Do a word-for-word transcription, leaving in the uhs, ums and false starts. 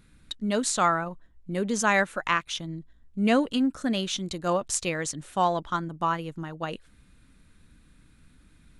No sorrow, no desire for action, no inclination to go upstairs and fall upon the body of my wife.